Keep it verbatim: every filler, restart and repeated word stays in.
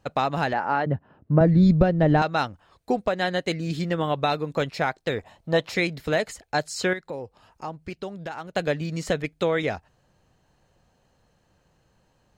pamahalaan maliban na lamang kung pananatilihin ng mga bagong contractor na Tradeflex at Serco ang pitong daang tagalini sa Victoria.